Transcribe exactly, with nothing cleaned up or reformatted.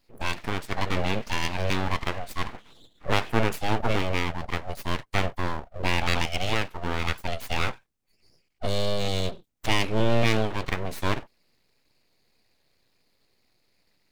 De hecho, ese movimiento es un neurotransmisor más conocido como el neurotransmisor tanto de la alegría como de la felicidad, y que es un neurotransmisor